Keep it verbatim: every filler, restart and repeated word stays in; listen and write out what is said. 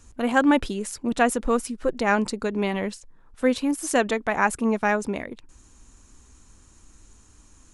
But I held my peace, which I suppose he put down to good manners, for he changed the subject by asking if I was married.